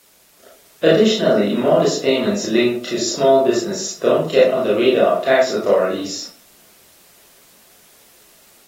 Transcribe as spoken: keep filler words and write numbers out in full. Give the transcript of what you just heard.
Additionally, modest payments linked to small business don't get on the radar of tax authorities.